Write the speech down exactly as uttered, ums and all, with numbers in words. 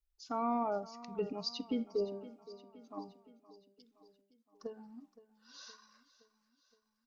Enfin, euh, c'est complètement stupide de, enfin, de-